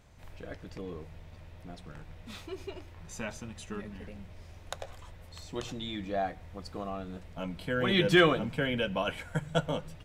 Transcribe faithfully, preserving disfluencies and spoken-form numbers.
Jack Patillo, mass murder. Assassin extraordinary. No kidding. Switching to you, Jack. What's going on in the... I'm carrying. What are you dead, doing? I'm carrying a dead body around.